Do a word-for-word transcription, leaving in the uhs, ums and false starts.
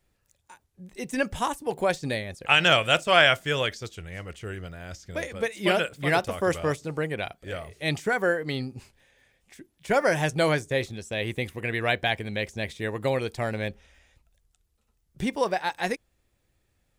It's an impossible question to answer. I know. That's why I feel like such an amateur even asking but, it. But, but you're not, to, you're not the first about. person to bring it up. Yeah. And Trevor, I mean, tr- Trevor has no hesitation to say he thinks we're going to be right back in the mix next year. We're going to the tournament. People have, I, I think